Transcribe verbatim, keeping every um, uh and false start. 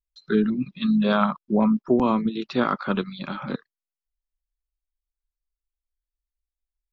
Ausbildung in der Whampoa Militärakademie erhalten.